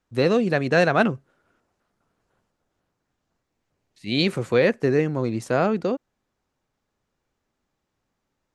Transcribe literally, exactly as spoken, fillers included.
Dedo y la mitad de la mano. Sí, fue fuerte, dedo inmovilizado y todo.